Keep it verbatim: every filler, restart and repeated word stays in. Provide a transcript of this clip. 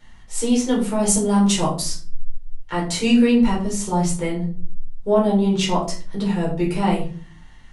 Season and fry some lamb chops. Add two green peppers sliced thin, one onion chopped and a herb bouquet.